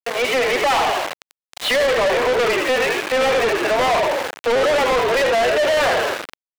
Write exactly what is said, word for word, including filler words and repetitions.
にじゅうにパーセント しようということを言ってるわけですけども、それがもうとりあえず大体ね